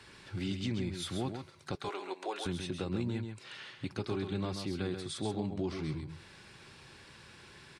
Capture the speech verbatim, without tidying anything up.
в единый свод, которым мы пользуемся доныне и который для нас является Словом Божиим.